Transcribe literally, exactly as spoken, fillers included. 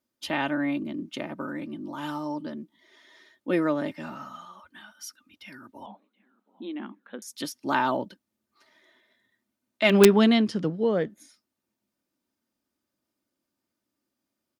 chattering and jabbering and loud. And we were like, oh, no, this is going to be terrible, you know, because just loud. And we went into the woods.